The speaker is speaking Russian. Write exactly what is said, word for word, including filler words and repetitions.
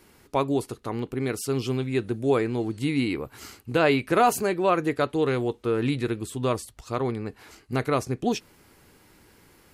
погостах, там, например, Сен-Женевье-де-Буа и Ново-Дивеево. Да, и Красная гвардия, которая, вот, лидеры государства похоронены на Красной площади.